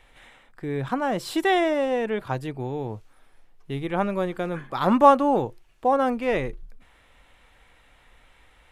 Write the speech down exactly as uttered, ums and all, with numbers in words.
그 하나의 시대를 가지고 얘기를 하는 거니까는 안 봐도 뻔한 게